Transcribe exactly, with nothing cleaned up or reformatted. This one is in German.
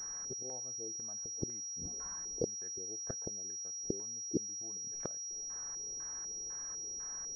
Die Rohre sollte man verschließen, damit der Geruch der Kanalisation nicht in die Wohnung steigt.